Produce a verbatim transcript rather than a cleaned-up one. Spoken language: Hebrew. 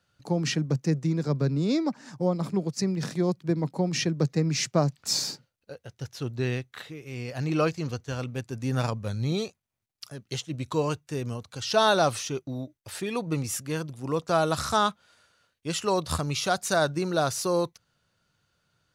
מקום של בתי דין רבניים, או אנחנו רוצים לחיות במקום של בתי משפט? אתה צודק. אני לא הייתי מוותר על בית הדין הרבני. יש לי ביקורת מאוד קשה עליו, שהוא אפילו במסגרת גבולות ההלכה, יש לו עוד חמישה צעדים לעשות